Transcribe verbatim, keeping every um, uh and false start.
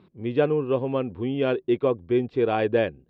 মিজানুর রহমান ভূঁইয়ার একক বেঞ্চে রায় দেন।